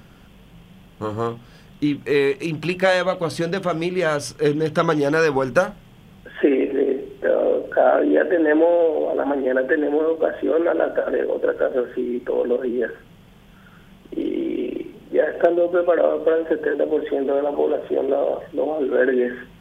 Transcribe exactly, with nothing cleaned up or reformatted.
Ajá. ¿Y eh, implica evacuación de familias en esta mañana de vuelta? Sí, uh, cada día tenemos, a la mañana tenemos educación, a la tarde otra casa, sí, todos los días. Y ya estando preparados para el setenta por ciento de la población los, los albergues